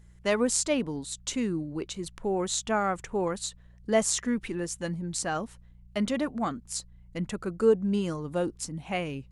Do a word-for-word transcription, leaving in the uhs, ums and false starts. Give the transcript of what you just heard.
There were stables, too, which his poor starved horse, less scrupulous than himself, entered at once, and took a good meal of oats and hay.